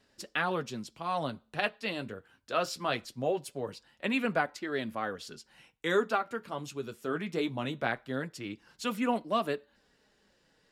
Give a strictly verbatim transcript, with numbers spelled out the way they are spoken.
allergens, pollen, pet dander, dust mites, mold spores, and even bacteria and viruses. Air Doctor comes with a thirty-day money-back guarantee, so if you don't love it,